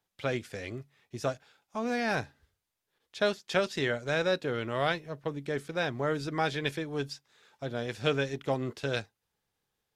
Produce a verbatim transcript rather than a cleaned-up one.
play thing, he's like, oh yeah, Chelsea, Chelsea are out there, they're doing all right. I'll probably go for them. Whereas imagine if it was, I don't know, if Hullet had gone to